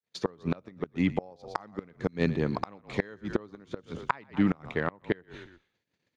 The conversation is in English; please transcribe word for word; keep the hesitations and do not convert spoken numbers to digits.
throws nothing but deep balls, I'm going to commend him. I don't care if he throws interceptions. I do not care. I don't care